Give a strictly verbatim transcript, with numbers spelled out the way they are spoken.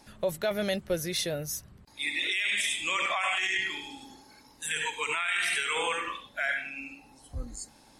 of government positions. It aims not only to recognize the role and